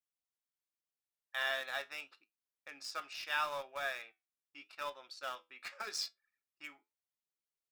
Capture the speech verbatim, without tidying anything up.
And I think in some shallow way, he killed himself because he